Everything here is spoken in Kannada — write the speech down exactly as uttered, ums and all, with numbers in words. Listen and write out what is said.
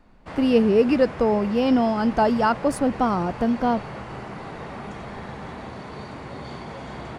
ಕ್ರಿಯೆ ಹೇಗಿರುತ್ತೋ ಏನೋ ಅಂತ ಯಾಕೋ ಸ್ವಲ್ಪ ಆತಂಕ.